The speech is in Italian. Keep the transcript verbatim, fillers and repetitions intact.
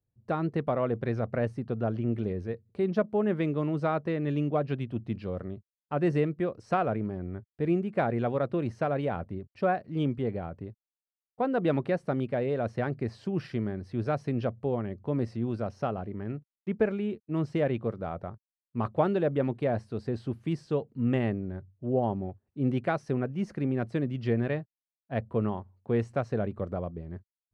Tante parole prese a prestito dall'inglese che in Giappone vengono usate nel linguaggio di tutti i giorni. Ad esempio salaryman, per indicare i lavoratori salariati, cioè gli impiegati. Quando abbiamo chiesto a Michaela se anche sushiman si usasse in Giappone come si usa salaryman, lì per lì non si è ricordata. Ma quando le abbiamo chiesto se il suffisso man, uomo, indicasse una discriminazione di genere, ecco no, questa se la ricordava bene.